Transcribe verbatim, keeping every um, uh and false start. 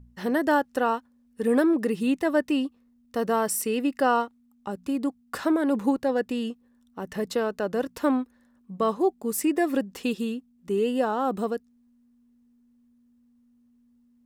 धनदात्रा ऋणं गृहीतवती तदा सेविका अतिदुःखम् अनुभूतवती, अथ च तदर्थं बहुकुसीदवृद्धिः देया अभवत्।